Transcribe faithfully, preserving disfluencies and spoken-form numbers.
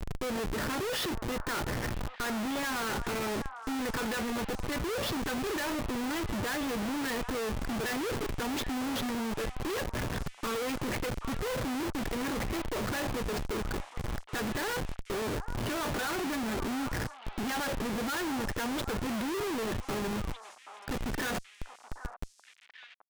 это хороший цвета, а для э, именно когда вы мотоциклишем, то вы даже понимаете даже длинную эту границу, потому что не нужно никакой цвет, а у этих всех цветов у них, например, у всех плохая цветостойкость. Тогда э, все оправдано, и я вас призываю к тому, чтобы вы думали, э, как раз